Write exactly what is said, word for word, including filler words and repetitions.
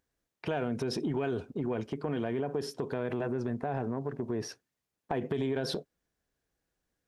Claro, entonces igual, igual que con el águila, pues toca ver las desventajas, ¿no? Porque pues hay peligros.